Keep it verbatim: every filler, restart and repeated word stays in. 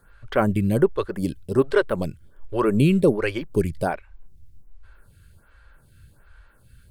நூற்றாண்டின் நடுப்பகுதியில் ருத்ரதமன் ஒரு நீண்ட உரையைப் பொறித்தார்.